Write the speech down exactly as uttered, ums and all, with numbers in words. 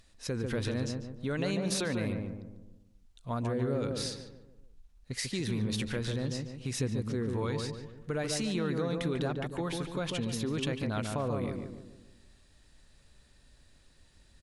said the President. Your name and surname? Andre rose. Excuse me, Mister President, he said in a clear voice, but I see you are going to adopt a course of questions through which I cannot follow you.